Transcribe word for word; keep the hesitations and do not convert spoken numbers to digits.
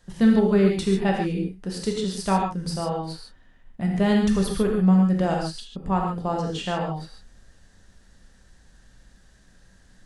The thimble weighed too heavy, the stitches stopped themselves, and then 'twas put among the dust upon the closet shelves.